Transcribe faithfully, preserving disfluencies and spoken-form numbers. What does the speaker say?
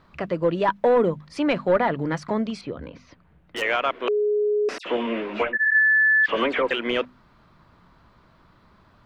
Categoría oro, si mejora algunas condiciones. Llegar a un buen... Solo creo que el mío...